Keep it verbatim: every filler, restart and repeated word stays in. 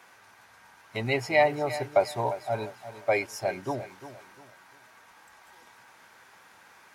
En ese año se pasó al Paysandú.